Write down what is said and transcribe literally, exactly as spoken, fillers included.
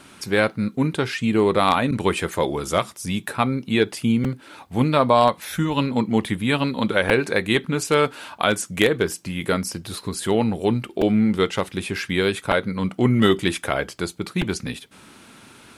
werden Unterschiede oder Einbrüche verursacht. Sie kann ihr Team wunderbar führen und motivieren und erhält Ergebnisse, als gäbe es die ganze Diskussion rund um wirtschaftliche Schwierigkeiten und Unmöglichkeit des Betriebes nicht.